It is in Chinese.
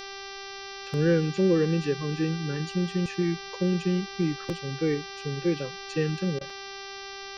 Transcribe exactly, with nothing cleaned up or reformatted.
曾任中国人民解放军南京军区空军预科总队总队长兼政委。